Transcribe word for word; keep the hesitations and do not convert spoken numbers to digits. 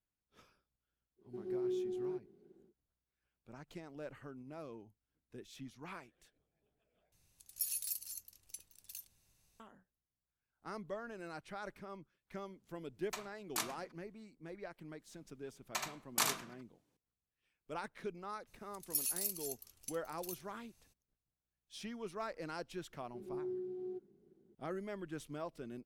Oh my gosh, she's right. But I can't let her know that she's right. I'm burning and I try to come come from a different angle, right? Maybe, maybe I can make sense of this if I come from a different angle. But I could not come from an angle where I was right. She was right and I just caught on fire. I remember just melting and,